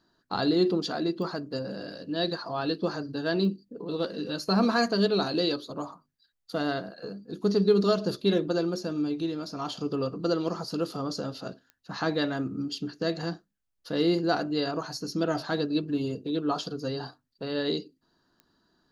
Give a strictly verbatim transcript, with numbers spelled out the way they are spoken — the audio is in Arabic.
عقليته مش عقلية واحد آه، ناجح أو عقلية واحد غني. والغ- أصل أهم حاجة تغيير العقلية بصراحة. فالكتب دي بتغير تفكيرك، بدل مثلا ما يجيلي مثلا عشرة دولار، بدل ما أروح أصرفها مثلا في في حاجة أنا مش محتاجها، فإيه لا دي أروح أستثمرها في حاجة تجيب لي تجيب لي عشرة زيها، فهي إيه